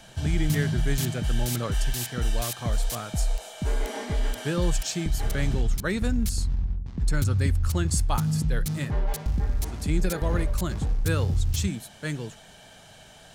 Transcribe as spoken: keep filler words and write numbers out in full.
leading their divisions at the moment are taking care of the wild card spots. Bills, Chiefs, Bengals, Ravens, in terms of they've clinched spots, they're in. The teams that have already clinched, Bills, Chiefs, Bengals,